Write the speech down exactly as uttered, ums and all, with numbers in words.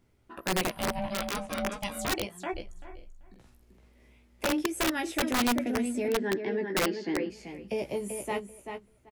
We're going to get started. started. Thank you so much for joining for this series on immigration. It is such